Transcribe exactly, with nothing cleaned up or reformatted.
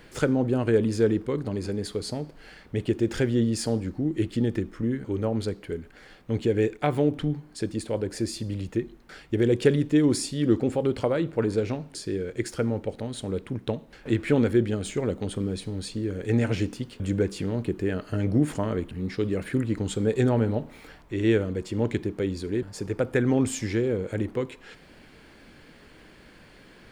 extrêmement bien réalisé à l'époque, dans les années soixante, mais qui était très vieillissant du coup et qui n'était plus aux normes actuelles. Donc il y avait avant tout cette histoire d'accessibilité. Il y avait la qualité aussi, le confort de travail pour les agents, c'est extrêmement important, ils sont là tout le temps. Et puis on avait bien sûr la consommation aussi énergétique du bâtiment qui était un, un gouffre hein, avec une chaudière fuel qui consommait énormément et un bâtiment qui n'était pas isolé. C'était pas tellement le sujet à l'époque.